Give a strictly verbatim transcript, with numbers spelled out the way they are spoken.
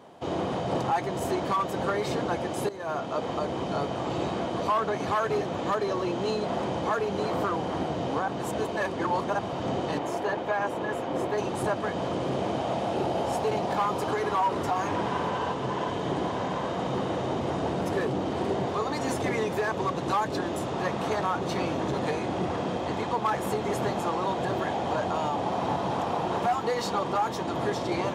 I can see consecration. I can see a, a, a, a hearty, hearty, heartily need, hearty need for and steadfastness and staying separate, staying consecrated all the time. It's good. But let me just give you an example of the doctrines that cannot change, okay? And people might see these things a little different, but um, the foundational doctrines of Christianity